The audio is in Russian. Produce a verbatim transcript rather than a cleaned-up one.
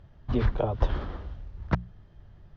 Гекат.